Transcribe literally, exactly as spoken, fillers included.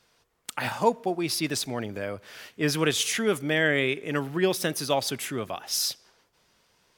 I hope what we see this morning, though, is what is true of Mary in a real sense is also true of us.